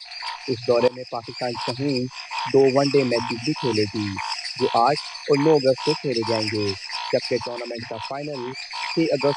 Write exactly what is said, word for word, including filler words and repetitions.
اس دورے میں پاکستان سمیت دو ون ڈے میچز بھی کھیلے گی جو آٹھ اور نو اگست کو کھیلے جائیں گے، جبکہ ٹورنامنٹ کا فائنل چھ اگست